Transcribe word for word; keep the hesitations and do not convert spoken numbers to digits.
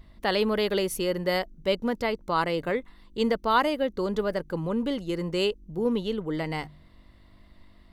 தலைமுறைகளைச் சேர்ந்த பெக்மடைட் பாறைகள் இந்த பாறைகள் தோன்றுவதற்கு முன்பில் இருந்தே பூமியில் உள்ளன.